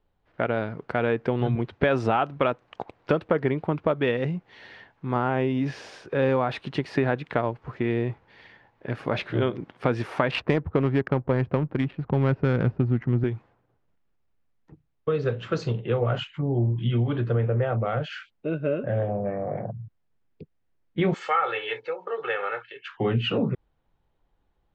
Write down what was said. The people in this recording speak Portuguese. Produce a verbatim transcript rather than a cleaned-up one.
O cara, o cara tem um nome muito pesado, pra, tanto pra gringo quanto pra B R, mas é, eu acho que tinha que ser radical, porque é, acho que eu, faz, faz tempo que eu não via campanhas tão tristes como essa, essas últimas aí. Pois é, tipo assim, eu acho que o Yuri também tá meio abaixo. Uhum. É... E o Fallen, ele tem um problema, né? Porque, tipo, a gente não vê